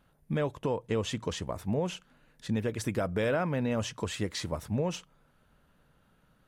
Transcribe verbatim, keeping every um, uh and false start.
με οκτώ έως είκοσι βαθμούς, συννεφιά και στην Καμπέρα με εννέα έως είκοσι έξι βαθμούς,